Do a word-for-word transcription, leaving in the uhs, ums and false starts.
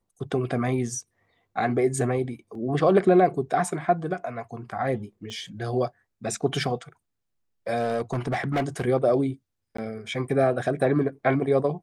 كنت متميز عن بقية زمايلي، ومش هقول لك ان انا كنت احسن حد، لا انا كنت عادي مش اللي هو، بس كنت شاطر. آه كنت بحب مادة الرياضة قوي. آه عشان كده دخلت علم علم رياضة اهو.